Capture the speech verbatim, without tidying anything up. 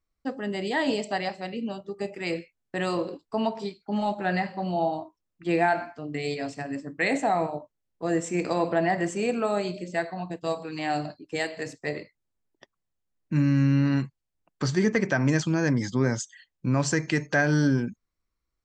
Aprendería y estaría feliz, ¿no? ¿Tú qué crees? Pero ¿cómo, que- cómo planeas como llegar donde ella? O sea, ¿de sorpresa o, o, decir, o planeas decirlo y que sea como que todo planeado y que ella te espere? Mm, pues fíjate que también es una de mis dudas. No sé qué tal.